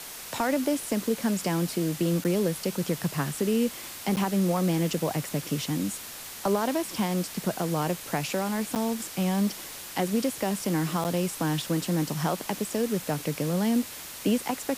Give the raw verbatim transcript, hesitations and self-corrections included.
Part of this simply comes down to being realistic with your capacity and having more manageable expectations. A lot of us tend to put a lot of pressure on ourselves, and as we discussed in our holiday slash winter mental health episode with Doctor Gilliland, these expectations